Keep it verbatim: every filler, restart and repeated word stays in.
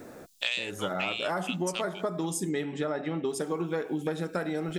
É, Exato. Tem, Acho boa para doce mesmo, geladinho doce. Agora os vegetarianos